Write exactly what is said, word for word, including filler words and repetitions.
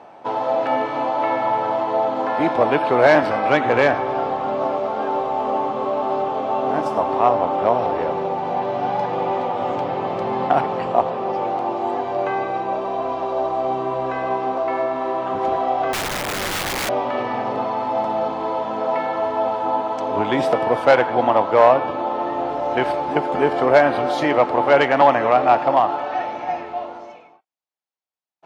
People lift your hands and drink it in. That's the power of God here. My God. Release the prophetic woman of God. Lift, lift, lift your hands and receive a prophetic anointing right now. Come on.